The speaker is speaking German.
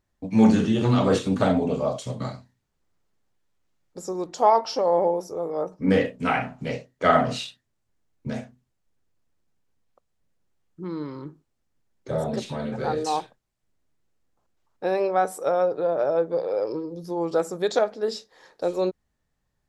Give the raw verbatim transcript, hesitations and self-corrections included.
Moderieren, aber ich bin kein Moderator. Nein. Bist du so Talkshow-Host oder was? Nee, nein, nee, gar nicht. Nee, Hm, gar was nicht gibt's meine denn dann noch? Welt. Irgendwas, äh, äh, äh, so, dass du wirtschaftlich dann so ein